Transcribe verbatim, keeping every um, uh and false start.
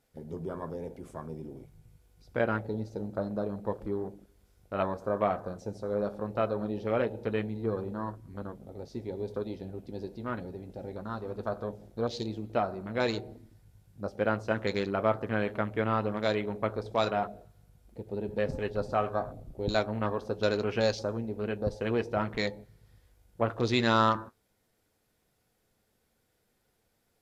e dobbiamo avere più fame di lui. Spera anche mister un calendario un po' più dalla vostra parte, nel senso che avete affrontato, come diceva lei, tutte le migliori, no? Almeno la classifica questo dice, nelle ultime settimane avete vinto a Recanati, avete fatto grossi risultati, magari la speranza è anche che la parte finale del campionato, magari con qualche squadra che potrebbe essere già salva, quella con una forse già retrocessa, quindi potrebbe essere questa anche qualcosina